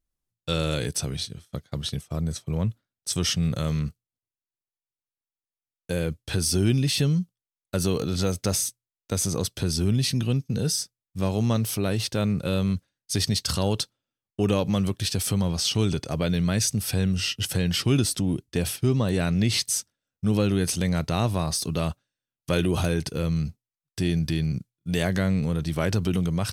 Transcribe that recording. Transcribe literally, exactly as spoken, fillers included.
äh, jetzt habe ich, hab ich den Faden jetzt verloren, zwischen ähm, äh, persönlichem, also dass, dass, dass es aus persönlichen Gründen ist, warum man vielleicht dann ähm, sich nicht traut oder ob man wirklich der Firma was schuldet. Aber in den meisten Fällen, Fällen schuldest du der Firma ja nichts, nur weil du jetzt länger da warst oder weil du halt ähm, den, den Lehrgang oder die Weiterbildung gemacht